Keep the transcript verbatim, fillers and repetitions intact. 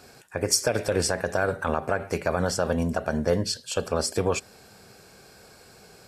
Aquests territoris de Qatar en la pràctica van esdevenir independents sota les tribus.